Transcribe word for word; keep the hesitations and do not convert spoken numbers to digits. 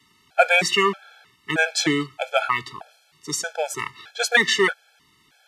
a bass drum, and then two of the high tones. It's as simple as that. Just make sure